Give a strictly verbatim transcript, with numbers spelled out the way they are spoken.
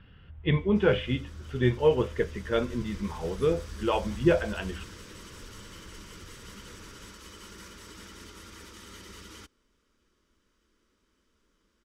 Im Unterschied zu den Euroskeptikern in diesem Hause glauben wir an eine